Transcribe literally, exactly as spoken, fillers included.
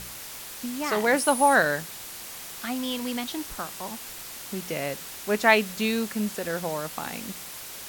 Yes. So where's the horror? I mean, we mentioned Pearl. We did, which I do consider horrifying.